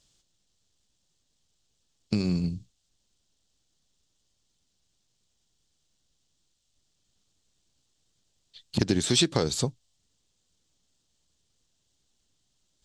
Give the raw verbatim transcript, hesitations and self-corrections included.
음, 걔들이 수시파였어?